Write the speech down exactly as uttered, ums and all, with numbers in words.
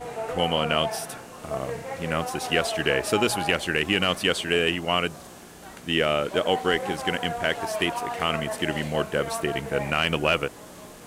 Cuomo announced, um, he announced this yesterday. So this was yesterday. He announced yesterday that he wanted the, uh, the outbreak is going to impact the state's economy. It's going to be more devastating than nine eleven.